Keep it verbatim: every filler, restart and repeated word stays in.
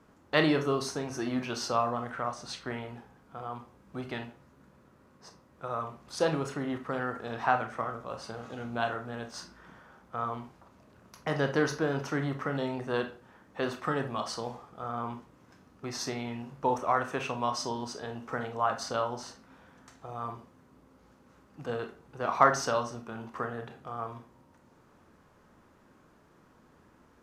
any of those things that you just saw run across the screen, um, we can um, send to a three D printer and have in front of us in, in a matter of minutes. Um, and that there's been three D printing that has printed muscle. Um, we've seen both artificial muscles and printing live cells. Um, the, the hard cells have been printed. Um,